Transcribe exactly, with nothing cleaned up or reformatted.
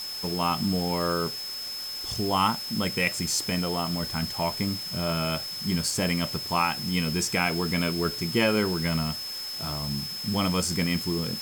a lot more plot. Like they actually spend a lot more time talking, uh, you know, setting up the plot. You know, this guy, we're gonna work together. We're gonna, um, one of us is gonna influence